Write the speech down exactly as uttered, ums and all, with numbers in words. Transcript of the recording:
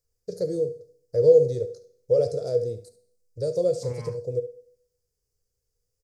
تركب يوم هيبقى هو مديرك، هو اللي هيترقى قبليك. ده طبع الشركات اه. الحكوميه.